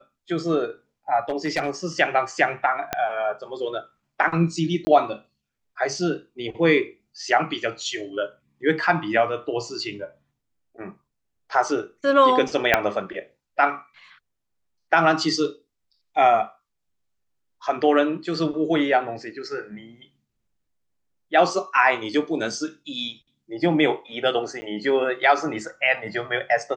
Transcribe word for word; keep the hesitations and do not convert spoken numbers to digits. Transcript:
就是啊东西相是相当相当呃怎么说呢，当机立断的，还是你会想比较久的，你会看比较的多事情的？嗯，它是一个这么样的分别。当当然，其实呃很多人就是误会一样东西，就是你要是 I 你就不能是 E， 你就没有 E 的东西，你就要是你是 N 你就没有 S 的